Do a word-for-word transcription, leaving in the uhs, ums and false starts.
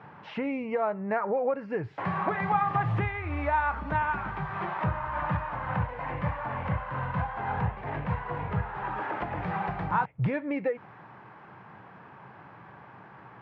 Shia now. What, what is this? We want Mashiach now. Give me the